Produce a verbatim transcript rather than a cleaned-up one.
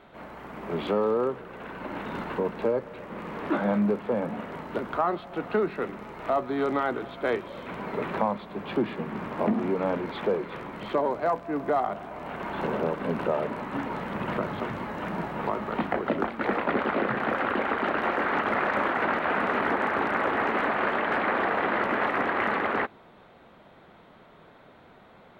Preserve, protect, and defend the Constitution of the United States. The Constitution of the United States. So help you God. So help me God. That's my best wishes.